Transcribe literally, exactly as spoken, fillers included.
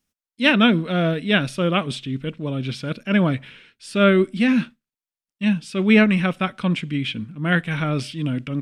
Yeah, no, uh, yeah, so that was stupid, what I just said. Anyway, so, yeah, yeah, so we only have that contribution. America has, you know, done